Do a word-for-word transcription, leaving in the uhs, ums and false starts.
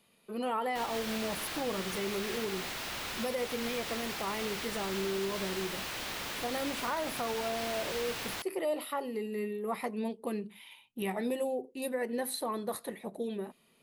بنقول عليها او مفطوره زي ما بيقولوا، بدات ان هي كمان تعاني وتزعل من الوضع ده. فانا مش عارفه هو تفتكر ايه الحل اللي الواحد ممكن يعمله يبعد نفسه عن ضغط الحكومه؟